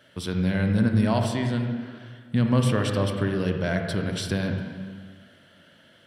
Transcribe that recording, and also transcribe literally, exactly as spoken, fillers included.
was in there. And then in the off season, you know, most of our stuff's pretty laid back to an extent.